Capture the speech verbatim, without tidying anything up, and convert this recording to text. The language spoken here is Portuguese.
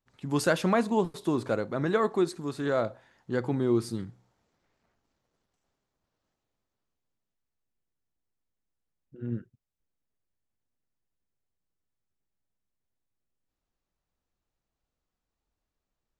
Que você acha mais gostoso, cara? A melhor coisa que você já, já comeu, assim. Hum.